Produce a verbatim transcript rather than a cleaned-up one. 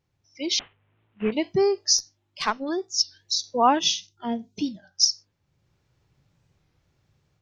fish, guinea pigs, camelids, squash, and peanuts.